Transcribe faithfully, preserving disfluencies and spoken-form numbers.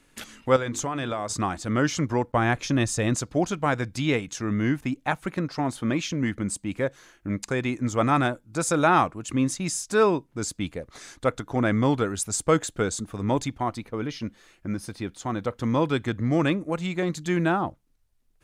Well, in Tshwane last night, a motion brought by Action S A and supported by the D A to remove the African Transformation Movement speaker, Mqedi Nzwanana, disallowed, which means he's still the speaker. Doctor Corne Mulder is the spokesperson for the multi-party coalition in the city of Tshwane. Doctor Mulder, good morning. What are you going to do now?